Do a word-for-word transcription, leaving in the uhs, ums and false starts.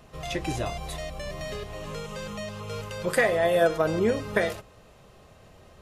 Check this out. Okay, I have a new pet